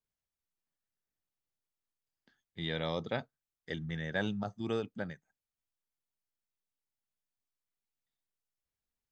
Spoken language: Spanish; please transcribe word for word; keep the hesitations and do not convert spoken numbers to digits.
Y ahora otra, el mineral más duro del planeta.